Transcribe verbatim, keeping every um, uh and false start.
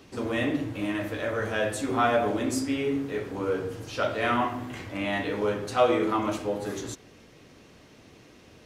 The wind, and if it ever had too high of a wind speed, it would shut down and it would tell you how much voltage is